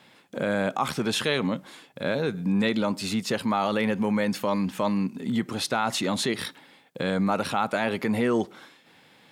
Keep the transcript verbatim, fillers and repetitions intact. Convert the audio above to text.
Uh, achter de schermen. Uh, Nederland die ziet zeg maar alleen het moment van, van je prestatie aan zich. Uh, maar er gaat eigenlijk een heel